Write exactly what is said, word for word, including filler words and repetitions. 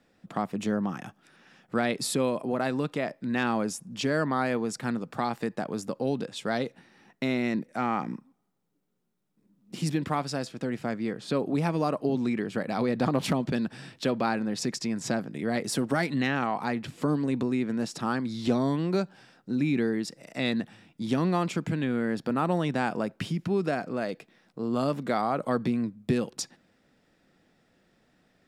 prophet Jeremiah, right? So what I look at now is Jeremiah was kind of the prophet that was the oldest, right? And um, he's been prophesied for thirty-five years. So we have a lot of old leaders right now. We had Donald Trump and Joe Biden, they're sixty and seventy, right? So right now, I firmly believe in this time, young leaders and young entrepreneurs, but not only that, like people that like love God are being built.